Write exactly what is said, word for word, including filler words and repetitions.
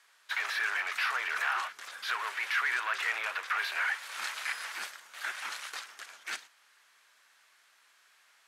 Consider him a traitor now, so he'll be treated like any other prisoner.